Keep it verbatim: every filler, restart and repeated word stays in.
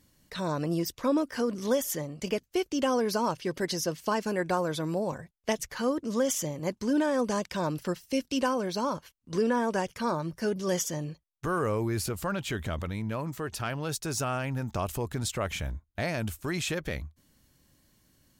com and use promo code LISTEN to get fifty dollars off your purchase of five hundred dollars or more. That's code LISTEN at Blue Nile dot com for fifty dollars off. Blue Nile dot com, code LISTEN. Burrow is a furniture company known for timeless design and thoughtful construction, and free shipping.